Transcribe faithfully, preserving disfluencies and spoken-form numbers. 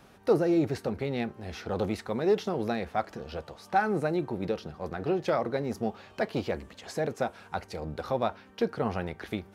To za jej wystąpienie środowisko medyczne uznaje fakt, że to stan zaniku widocznych oznak życia organizmu, takich jak bicie serca, akcja oddechowa czy krążenie krwi